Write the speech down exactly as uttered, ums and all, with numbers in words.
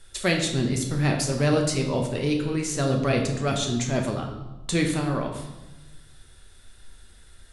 Frenchman is perhaps a relative of the equally celebrated Russian traveller Tufarov.